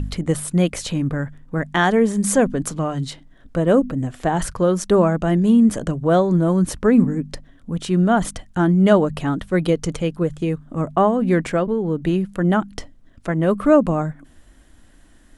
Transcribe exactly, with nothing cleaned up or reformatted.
to the snake's chamber, where adders and serpents lodge, but open the fast-closed door by means of the well-known spring root, which you must on no account forget to take with you, or all your trouble will be for naught, for no crowbar